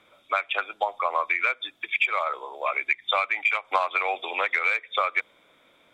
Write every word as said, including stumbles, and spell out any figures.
Mərkəzi Bank qanadı ilə ciddi fikir ayrılığı var idi. İqtisadi İnkişaf Naziri olduğuna görə iqtisadi